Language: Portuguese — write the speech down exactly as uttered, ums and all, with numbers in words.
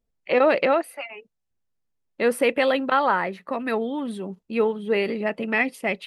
Eu, eu sei, eu sei pela embalagem. Como eu uso, e eu uso ele já tem mais de sete